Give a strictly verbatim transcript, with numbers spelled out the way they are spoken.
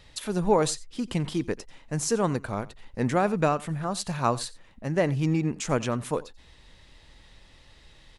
As for the horse, he can keep it, and sit on the cart, and drive about from house to house, and then he needn't trudge on foot.